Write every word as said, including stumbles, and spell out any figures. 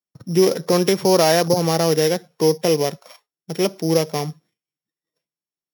जो twenty four आया वो हमारा हो जाएगा टोटल वर्क, मतलब पूरा काम।